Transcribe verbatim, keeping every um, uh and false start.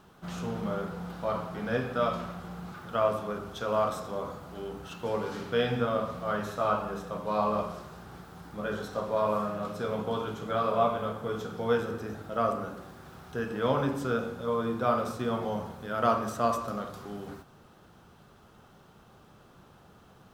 šume, park Pineta, razvoj pčelarstva u školi Ripenda, a i sadnje stabala, mreže stabala na cijelom području grada Labina koji će povezati razne te dionice. Evo i danas imamo jedan radni sastanak u